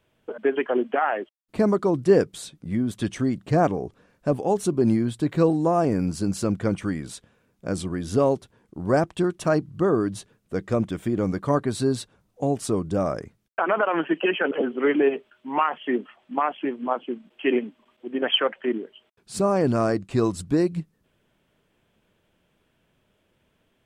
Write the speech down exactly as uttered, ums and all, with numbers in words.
basically dies. Chemical dips used to treat cattle have also been used to kill lions in some countries. As a result, raptor-type birds that come to feed on the carcasses also die. Another ramification is really massive, massive, massive killing within a short period. Cyanide kills big